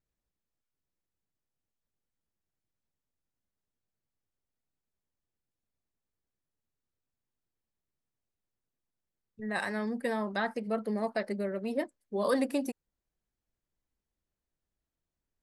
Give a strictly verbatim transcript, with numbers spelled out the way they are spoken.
لا، انا ممكن ابعت لك برضو مواقع تجربيها واقول لك انت.